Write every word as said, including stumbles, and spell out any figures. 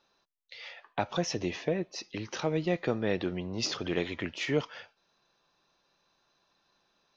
Après sa défaite, il travailla comme aide au ministre de l'Agriculture.